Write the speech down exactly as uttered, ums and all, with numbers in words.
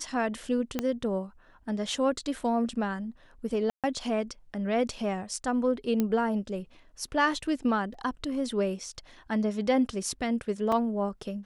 herd flew to the door, and a short deformed man, with a large head and red hair, stumbled in blindly, splashed with mud up to his waist, and evidently spent with long walking.